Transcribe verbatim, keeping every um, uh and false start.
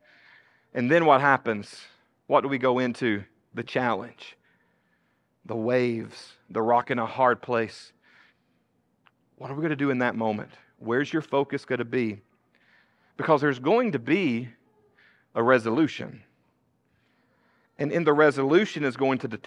And then what happens? What do we go into? The challenge. The waves. The rock in a hard place. What are we going to do in that moment? Where's your focus going to be? Because there's going to be a resolution. And in the resolution is going to